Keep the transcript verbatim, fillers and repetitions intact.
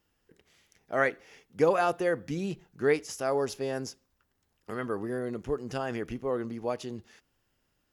All right, go out there, be great Star Wars fans. Remember, we're in an important time here. People are going to be watching